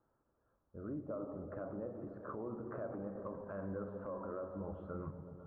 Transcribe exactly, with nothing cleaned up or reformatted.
The resulting cabinet is called the cabinet of Anders Fogh Rasmussen.